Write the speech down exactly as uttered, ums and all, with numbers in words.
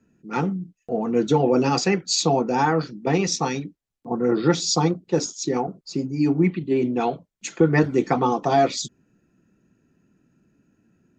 Hein? On a dit, on va lancer un petit sondage bien simple. On a juste cinq questions. C'est des oui puis des non. Tu peux mettre des commentaires.